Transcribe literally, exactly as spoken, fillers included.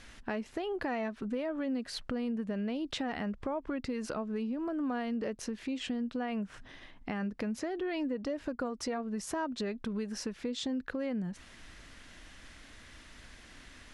I think I have therein explained the nature and properties of the human mind at sufficient length, and considering the difficulty of the subject with sufficient clearness.